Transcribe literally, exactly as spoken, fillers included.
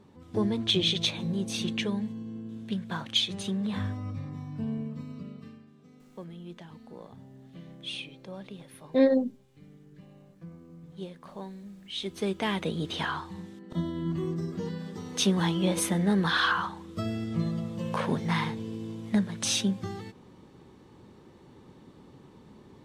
我们只是沉溺其中，并保持惊讶。我们遇到过许多裂缝，嗯，夜空是最大的一条。今晚月色那么好，苦难那么轻。